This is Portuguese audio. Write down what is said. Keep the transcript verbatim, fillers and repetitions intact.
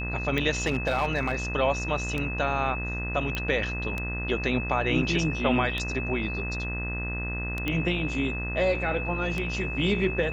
a família central, né, mais próxima, assim, tá, tá muito perto. E eu tenho parentes Entendi. que estão mais distribuídos. Entendi. É, cara, quando a gente vive perto